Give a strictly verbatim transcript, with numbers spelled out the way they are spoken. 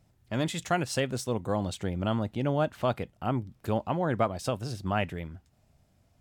And then she's trying to save this little girl in this dream. And I'm like, you know what? Fuck it. I'm go- I'm worried about myself. This is my dream.